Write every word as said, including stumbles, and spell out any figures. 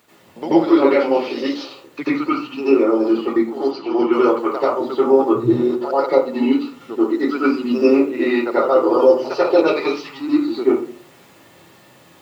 beaucoup d'engagement physique, explosivité. On est sur des courses qui vont durer entre quarante secondes et trois à quatre minutes. Donc explosivité et capable vraiment d'une certaine agressivité, puisque